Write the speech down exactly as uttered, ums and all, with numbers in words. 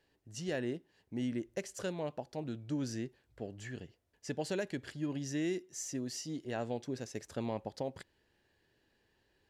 d'y aller, mais il est extrêmement important de doser pour durer. C'est pour cela que prioriser, c'est aussi et avant tout, et ça c'est extrêmement important,